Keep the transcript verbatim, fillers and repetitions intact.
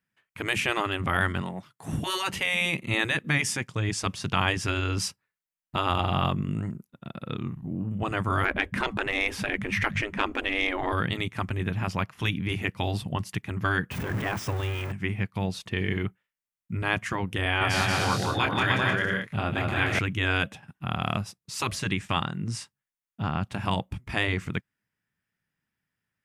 Commission on Environmental Quality, and it basically subsidizes um, uh, whenever a, a company, say a construction company or any company that has like fleet vehicles, wants to convert their gasoline vehicles to natural gas yeah. or electric, uh, they can actually get uh, subsidy funds uh, to help pay for the